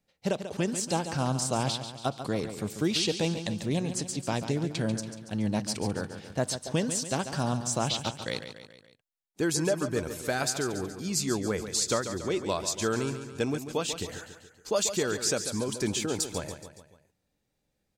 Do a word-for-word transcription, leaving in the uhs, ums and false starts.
Hit up quince.com slash upgrade for free shipping and three sixty-five day returns on your next order. That's quince.com slash upgrade. There's never been a faster or easier way to start your weight loss journey than with PlushCare. PlushCare accepts most insurance plans.